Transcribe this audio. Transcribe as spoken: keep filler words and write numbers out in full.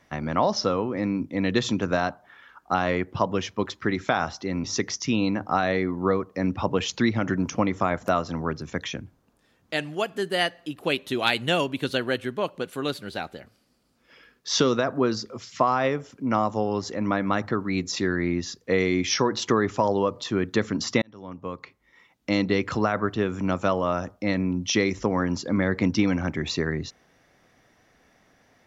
And also, in, in addition to that, I publish books pretty fast. In sixteen, I wrote and published three hundred twenty-five thousand words of fiction. And what did that equate to? I know because I read your book, but for listeners out there. So that was five novels in my Micah Reed series, a short story follow-up to a different standalone book, and a collaborative novella in Jay Thorne's American Demon Hunter series.